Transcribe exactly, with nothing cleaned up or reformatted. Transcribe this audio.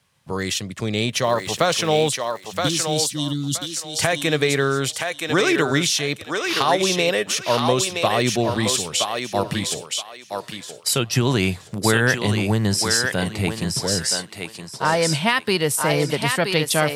between H R professionals, H R professionals, leaders, tech innovators, tech innovators, really to reshape really to how reshape we manage our most manage valuable our resource, most valuable our people. Our people. So, Julie, where so Julie, and when is this event taking place? I am happy to say that Disrupt H R